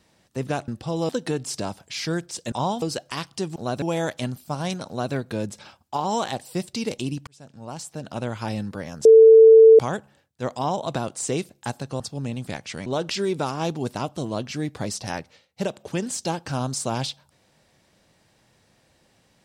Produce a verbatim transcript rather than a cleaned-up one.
They've got Polo, the good stuff, shirts, and all those active leatherwear and fine leather goods, all at fifty to eighty percent less than other high-end brands. Part, they're all about safe, ethical, responsible manufacturing. Luxury vibe without the luxury price tag. Hit up quince.com slash